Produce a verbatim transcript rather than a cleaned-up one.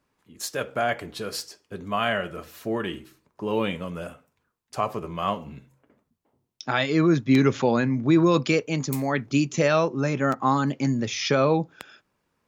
you step back and just admire the forty glowing on the top of the mountain. Uh, it was beautiful, and we will get into more detail later on in the show.